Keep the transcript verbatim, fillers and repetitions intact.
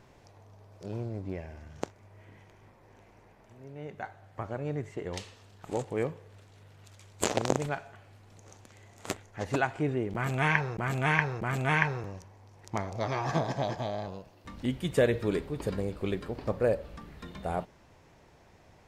Ini dia. Ini nih tak bakarnya ini dhisik yo. Apa-apa yo. Yang penting nggak hasil akhir deh. Mangan, mangan, mangan, mangan. Iki jari bulikku jenenge kulit kebab rek. Tapi